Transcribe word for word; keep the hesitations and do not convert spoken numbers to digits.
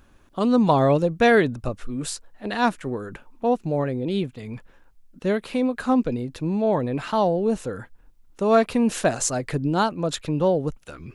On the morrow they buried the papoose, and afterward, both morning and evening, there came a company to mourn and howl with her, though I confess I could not much condole with them.